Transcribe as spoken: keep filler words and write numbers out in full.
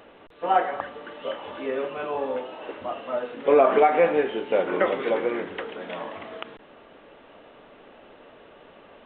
Placa. Y ellos me lo... Pa, pa decir, con la placa es necesario. La placa es necesaria.